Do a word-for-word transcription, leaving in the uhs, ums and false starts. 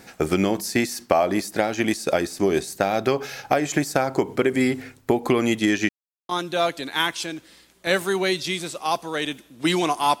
V noci spali, strážili sa aj svoje stádo a išli sa ako prví pokloniť Ježišovi. Conduct and action, every way Jesus operated, we want to operate.